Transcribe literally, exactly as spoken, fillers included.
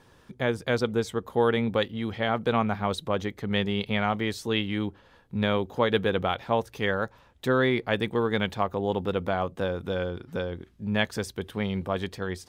as as of this recording, but you have been on the House Budget Committee, and obviously you know quite a bit about health care. Dury, I think we were going to talk a little bit about the, the, the nexus between budgetary